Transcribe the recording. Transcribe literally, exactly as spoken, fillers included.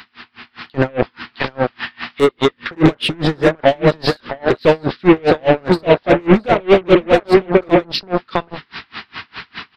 You know, you know, it, it pretty much uses it all its, its own fuel all in itself. I mean, you got a little bit of wet, a little bit of smoke coming.